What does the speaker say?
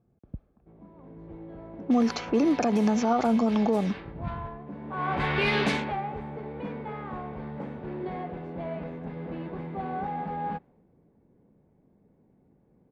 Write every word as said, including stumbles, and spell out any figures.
Мультфильм про динозавра Гон-Гон.